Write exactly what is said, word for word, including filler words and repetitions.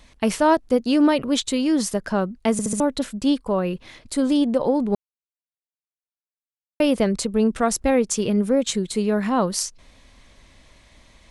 I thought that you might wish to use the cub as a sort of decoy to lead the old one. Pray them to bring prosperity and virtue to your house.